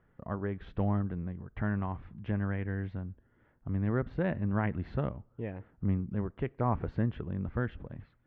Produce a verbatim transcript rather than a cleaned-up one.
our rig stormed and they were turning off generators, and I mean, they were upset, and rightly so. Yeah. I mean, they were kicked off essentially in the first place.